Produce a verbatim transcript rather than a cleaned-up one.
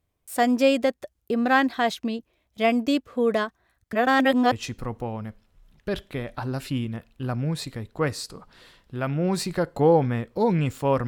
Sanjay Dutt, Imran Hashmi, Randeep Hooda, കന്നഡാരംഗ ci propone, perché alla fine la musica è questo, la musica come ogni forma